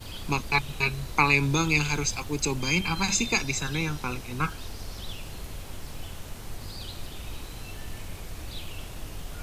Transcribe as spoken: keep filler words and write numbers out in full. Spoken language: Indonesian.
Makanan Palembang yang harus aku cobain apa sih Kak di sana yang paling enak?